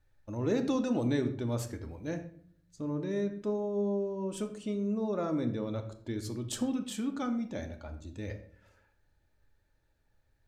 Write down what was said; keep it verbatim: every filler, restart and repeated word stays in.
あの冷凍でもね売ってますけどもね、その冷凍食品のラーメンではなくて、そのちょうど中間みたいな感じで、